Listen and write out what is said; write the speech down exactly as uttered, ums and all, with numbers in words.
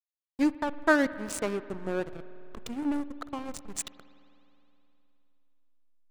You have heard me say the murder, but do you know the cause, Mister